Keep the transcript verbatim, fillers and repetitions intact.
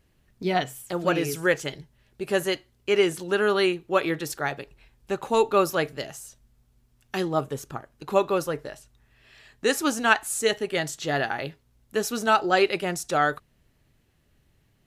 Yes, and please. What is written, because it it is literally what you're describing. The quote goes like this. I love this part. The quote goes like this. This was not Sith against Jedi. This was not light against dark.